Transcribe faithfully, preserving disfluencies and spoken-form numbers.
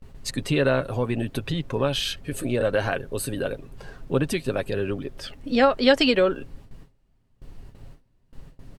Diskutera, har vi en utopi på Mars? Hur fungerar det här? Och så vidare. Och det tyckte jag verkade roligt. Ja, jag tycker då